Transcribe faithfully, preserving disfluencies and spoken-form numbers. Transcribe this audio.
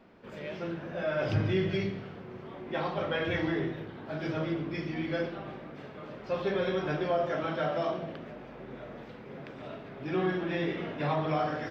संजीव जी यहाँ पर बैठे हुए अन्य सभी बुद्धिजीवीगण, सबसे पहले मैं धन्यवाद करना चाहता हूँ जिन्होंने मुझे यहाँ बुला करके